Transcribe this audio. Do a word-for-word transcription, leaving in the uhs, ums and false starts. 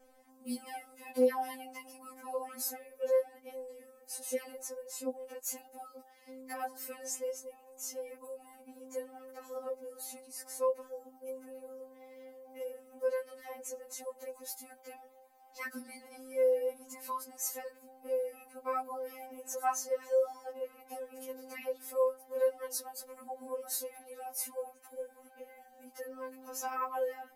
Меня преодолевали такие волосы, socializationen symbol, kaffeslösningen tillgången vid en halvblod fysisk sådan inrymd. Hvordan den her intervention den kunne styrke dem. Jeg kom ind i I T-forskningsfelt på baggrund af en interesse, jeg havde gennem kendt der helt få, hvordan man som entreprenør undersøger litteratur i Danmark, og så arbejdede jeg